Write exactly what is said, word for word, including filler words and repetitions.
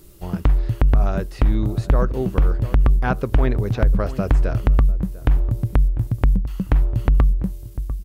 want uh, to start over at the point at which I press that step.